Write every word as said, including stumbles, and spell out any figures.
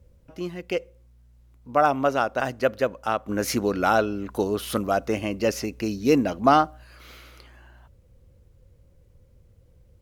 آتی ہیں کہ بڑا مزہ آتا ہے جب جب آپ نصیب اللال کو سنواتے ہیں، جیسے کہ یہ نغمہ